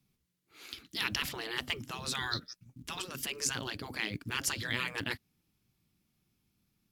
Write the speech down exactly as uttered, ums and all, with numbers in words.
Yeah, definitely, and I think those are those are the things that, like, okay, that's like you're adding that